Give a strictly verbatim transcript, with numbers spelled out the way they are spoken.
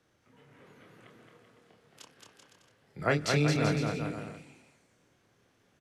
nineteen ninety.